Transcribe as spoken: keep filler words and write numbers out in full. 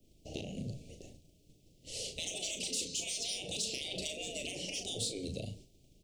라는 겁니다. 여러분, 그렇게 집중하지 않고 잘 되는 일은 하나도 없습니다.